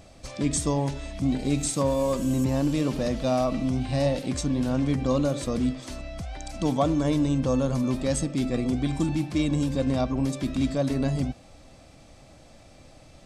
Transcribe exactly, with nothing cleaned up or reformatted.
एक सौ एक सौ निन्यानवे रुपये का है, एक सौ निन्यानवे डॉलर सॉरी तो वन नाइन नाइन डॉलर हम लोग कैसे पे करेंगे। बिल्कुल भी पे नहीं करने, आप लोगों ने इस पर क्लिक कर लेना है।